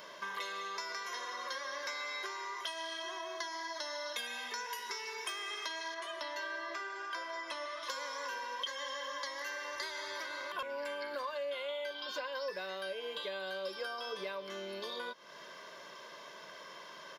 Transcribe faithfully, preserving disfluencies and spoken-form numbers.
Nói em sao đợi chờ vô vòng,